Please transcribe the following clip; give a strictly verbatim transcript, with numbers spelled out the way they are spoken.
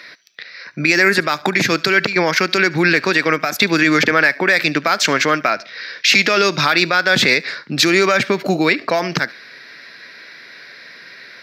বিয়েদের হচ্ছে বাক্যটি সত্য হলে ঠিক এবং অসত্য হলে ভুল লেখো। যে কোনো পাঁচটি প্রতিটি প্রশ্নের মান এক করে এক ইন্টু পাঁচ সমান সমান পাঁচ। শীতল ও ভারী বাতাসে জলীয় বাষ্প খুবই কম থাকে।